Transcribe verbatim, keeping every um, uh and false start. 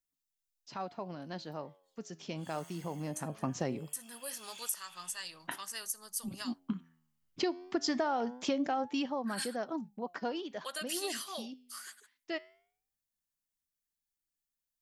超痛的那时候，不知天高地厚，没有擦防晒油。真的，为什么不擦防晒油？防晒油这么重要？就不知道天高地厚嘛，觉得嗯我可以的，我的皮厚。对。